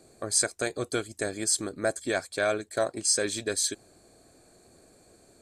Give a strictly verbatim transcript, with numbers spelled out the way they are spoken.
un certain autoritarisme matriarcal quand il s'agit d'assurer